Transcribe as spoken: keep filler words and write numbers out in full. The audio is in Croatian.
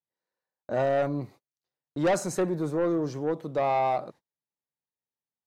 Um, ja sam sebi dozvolio u životu da